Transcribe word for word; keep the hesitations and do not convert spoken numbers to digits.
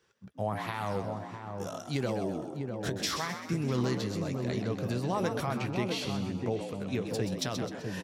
on how, uh, you know, you know, contracting religions like that, you know, because there's a lot of contradiction in both, you know, to each other.